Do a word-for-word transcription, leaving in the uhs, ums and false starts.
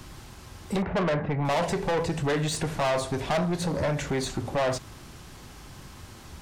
Implementing multi-ported register files with hundreds of entries requires